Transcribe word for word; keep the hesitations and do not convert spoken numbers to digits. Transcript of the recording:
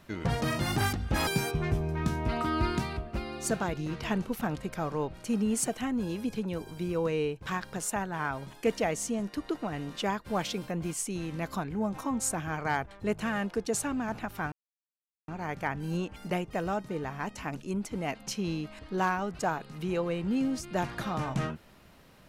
สบายดีท่านผู้ฟังที่เคารพที่นี้สถานีวิทยุ วี โอ เอ ภาคภาษาลาวกระจายเสียงทุกๆวันจากวอชิงตันดีซีนครหลวงของสหรัฐและท่านก็จะสามารถรับฟังรายการนี้ได้ตลอดเวลาทางอินเทอร์เน็ตที่ ลาว ดอท วี โอ เอ นิวส์ ดอท คอม